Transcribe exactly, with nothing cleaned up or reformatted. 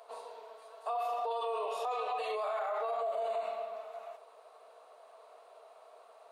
أفضل الخلق وأعظمهم